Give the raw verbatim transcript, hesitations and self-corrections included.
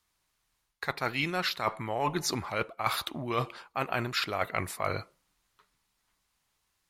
Katharina starb morgens um halb acht Uhr an einem Schlaganfall.